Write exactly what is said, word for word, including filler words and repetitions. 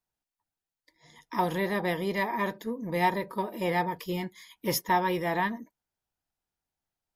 Aurrera begira hartu beharreko erabakien eztabaidaran txertatuko dira.